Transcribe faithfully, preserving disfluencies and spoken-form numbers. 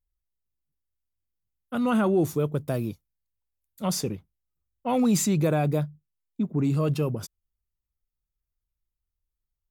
Anụ ọhịa Wolf ekwetaghị. Ọ sịrị, ọnwa isii gara aga, i kwuru ihe ọjọọ gbasara